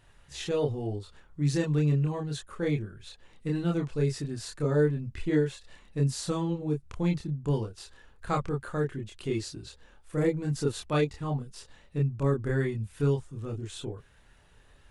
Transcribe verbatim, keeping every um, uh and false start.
shell holes resembling enormous craters. In another place it is scarred and pierced and sewn with pointed bullets, copper cartridge cases, fragments of spiked helmets, and barbarian filth of other sort.